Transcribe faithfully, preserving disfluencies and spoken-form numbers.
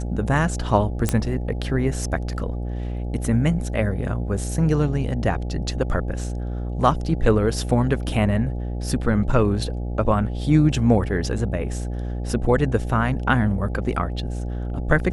the vast hall presented a curious spectacle. Its immense area was singularly adapted to the purpose. Lofty pillars formed of cannon, superimposed upon huge mortars as a base, supported the fine ironwork of the arches, a perfect